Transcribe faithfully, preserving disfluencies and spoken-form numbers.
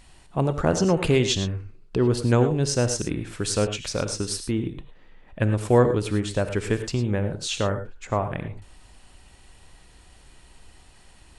On the present occasion, there was no necessity for such excessive speed, and the fort was reached after fifteen minutes sharp trotting.